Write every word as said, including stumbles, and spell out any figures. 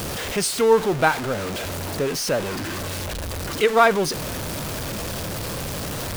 historical background that it's set in. It rivals